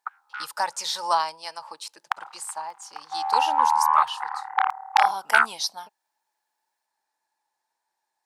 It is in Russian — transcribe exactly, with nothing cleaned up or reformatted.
И в карте желаний она хочет это прописать. Ей тоже нужно спрашивать? А, конечно.